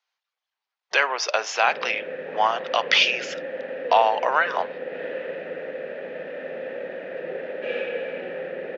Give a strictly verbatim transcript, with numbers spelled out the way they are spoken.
There was exactly one apiece all around.